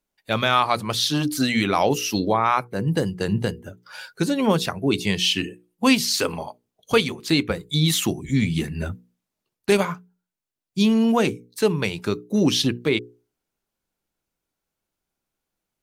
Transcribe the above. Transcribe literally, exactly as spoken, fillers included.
有没有？什么狮子与老鼠啊，等等等等的。可是你有没有想过一件事？为什么会有这本伊索寓言呢？对吧？因为这每个故事背